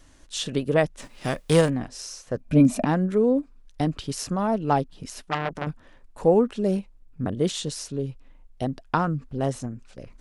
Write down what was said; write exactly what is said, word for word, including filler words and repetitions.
to regret her illness, that Prince Andrew, and he smiled like his father, coldly, maliciously, and unpleasantly.